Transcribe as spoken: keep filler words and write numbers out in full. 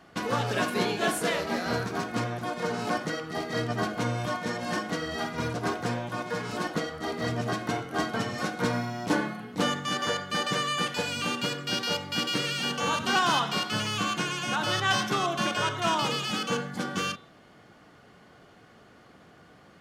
Otra figa seca.